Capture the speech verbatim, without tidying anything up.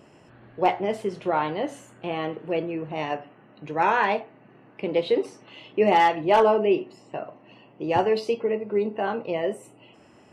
Wetness is dryness, and when you have dry conditions, you have yellow leaves. So the other secret of the green thumb is